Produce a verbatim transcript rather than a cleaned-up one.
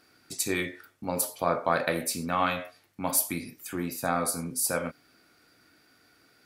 two multiplied by eighty-nine must be three thousand seven hundred.